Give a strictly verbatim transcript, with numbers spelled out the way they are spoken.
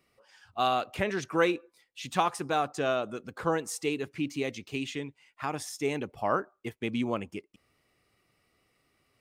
Uh, Kendra's great. She talks about uh, the, the current state of P T education, how to stand apart if maybe you want to get